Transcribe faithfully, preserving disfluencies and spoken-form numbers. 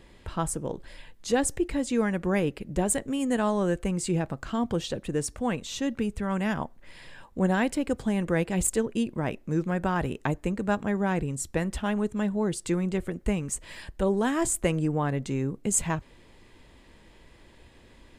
possible. Just because you are on a break doesn't mean that all of the things you have accomplished up to this point should be thrown out. When I take a planned break, I still eat right, move my body. I think about my riding, spend time with my horse, doing different things. The last thing you want to do is have